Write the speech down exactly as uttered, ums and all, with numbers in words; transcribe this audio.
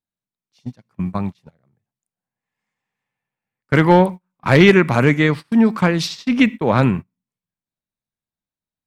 진짜 금방 지나갑니다. 그리고 아이를 바르게 훈육할 시기 또한